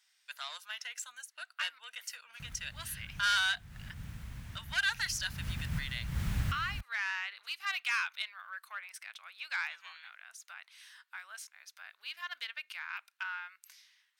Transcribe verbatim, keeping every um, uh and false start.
with all of my takes on this book, but I'm, we'll get to it when we get to it. We'll see. Uh, what other stuff have you been reading? I read, we've had a gap in our recording schedule. You guys mm-hmm. won't notice, but our listeners, but we've had a bit of a gap. Um,